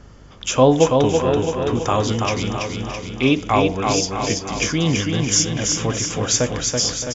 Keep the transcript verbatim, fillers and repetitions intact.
twelve October two thousand three, eight hours, fifty-three minutes and forty-four seconds.